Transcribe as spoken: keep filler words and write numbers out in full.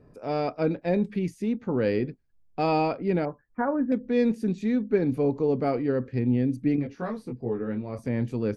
uh, an N P C parade. Uh, you know, how has it been since you've been vocal about your opinions, being a Trump supporter in Los Angeles?